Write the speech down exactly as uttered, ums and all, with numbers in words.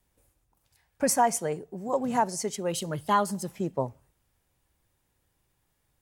Precisely. What we have is a situation where thousands of people